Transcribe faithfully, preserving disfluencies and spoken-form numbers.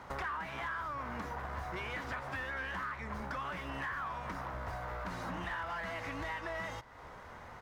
Going on, it's just feel like I'm going down. Nobody can let me